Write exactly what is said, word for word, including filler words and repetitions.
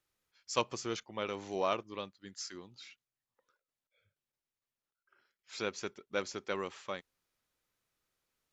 Só para saberes como era voar durante vinte segundos. Deve ser, deve ser terrifying.